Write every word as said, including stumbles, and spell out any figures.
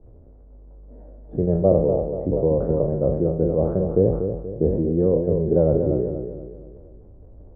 Sin embargo, y por recomendación de su agente, decidió emigrar a Chile.